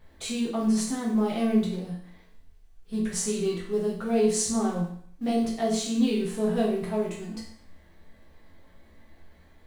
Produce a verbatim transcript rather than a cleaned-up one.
"To understand my errand here," he proceeded with a grave smile, meant, as she knew, for her encouragement.